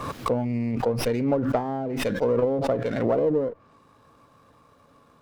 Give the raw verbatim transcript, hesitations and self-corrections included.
con, con ser inmortal y ser poderosa y tener whatever,